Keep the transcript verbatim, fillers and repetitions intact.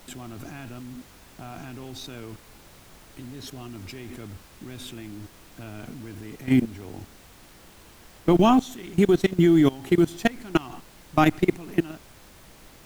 this one of Adam, uh, and also in this one of Jacob wrestling uh, with the angel. But whilst he was in New York, he was taken up by people in a